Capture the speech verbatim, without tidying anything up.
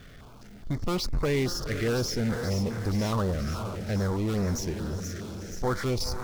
He first placed a garrison in Dumalium, an Illyrian city, fortress